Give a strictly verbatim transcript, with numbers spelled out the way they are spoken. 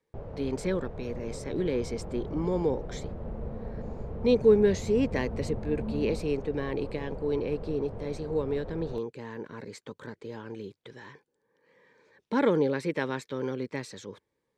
seurapiireissä yleisesti momoksi. Niin kuin myös siitä, että se pyrkii esiintymään ikään kuin ei kiinnittäisi huomiota mihinkään aristokratiaan liittyvään. Baronilla sitä vastoin oli tässä suhteessa